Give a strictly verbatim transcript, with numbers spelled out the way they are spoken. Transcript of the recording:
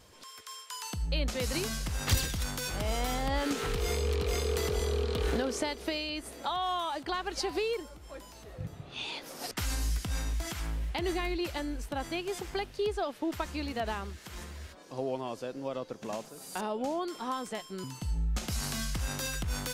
één, twee, drie. En... no sad face. Oh, een klavertje vier. Yes. En nu gaan jullie een strategische plek kiezen of hoe pakken jullie dat aan? Gewoon gaan zitten waar dat er plaats is. Gewoon gaan zitten.